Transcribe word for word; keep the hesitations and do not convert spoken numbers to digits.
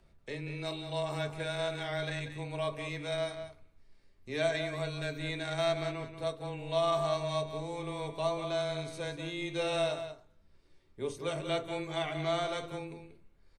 إن الله كان عليكم رقيبا يا أيها الذين آمنوا اتقوا الله وقولوا قولا سديدا يصلح لكم أعمالكم